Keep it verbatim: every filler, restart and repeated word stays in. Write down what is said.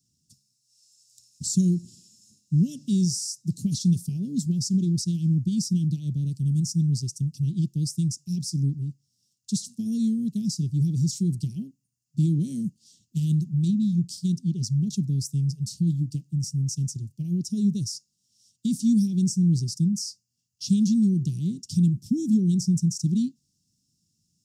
So what is the question that follows? Well, somebody will say, I'm obese and I'm diabetic and I'm insulin resistant. Can I eat those things? Absolutely. Just follow your uric acid. If you have a history of gout, be aware. And maybe you can't eat as much of those things until you get insulin sensitive. But I will tell you this. If you have insulin resistance, changing your diet can improve your insulin sensitivity